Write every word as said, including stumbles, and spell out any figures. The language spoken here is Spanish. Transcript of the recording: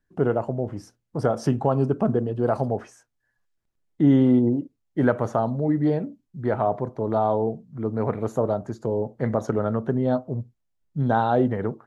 pero era home office. O sea, cinco años de pandemia yo era home office. Y, y la pasaba muy bien, viajaba por todo lado, los mejores restaurantes, todo. En Barcelona no tenía un, nada de dinero,